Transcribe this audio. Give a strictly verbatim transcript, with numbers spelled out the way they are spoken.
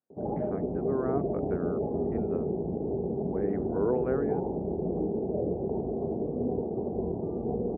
kind of around, but they're in the way rural area.